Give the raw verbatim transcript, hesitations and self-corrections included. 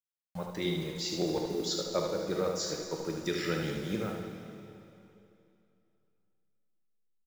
Смотрение всего вопроса об операциях по поддержанию мира